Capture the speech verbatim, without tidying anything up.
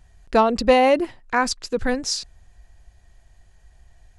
"Gone to bed?" asked the prince.